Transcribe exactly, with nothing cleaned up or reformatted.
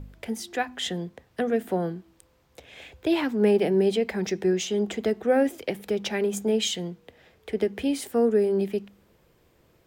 construction, and reform. They have made a major contribution to the growth of the Chinese nation, to the peaceful reunification